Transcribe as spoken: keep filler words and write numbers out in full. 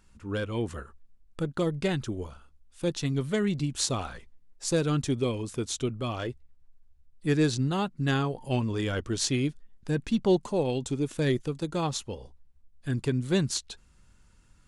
read over. But Gargantua, fetching a very deep sigh, said unto those that stood by, It is not now only, I perceive, that people call to the faith of the gospel, and convinced